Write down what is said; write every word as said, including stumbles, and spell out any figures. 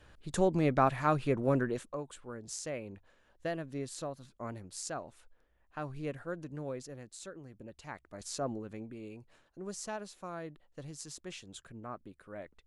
He told me about how he had wondered if Oakes were insane, then of the assault on himself, how he had heard the noise and had certainly been attacked by some living being, and was satisfied that his suspicions could not be correct.